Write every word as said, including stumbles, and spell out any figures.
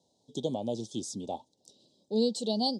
많아질 수 있습니다. 오늘 출연한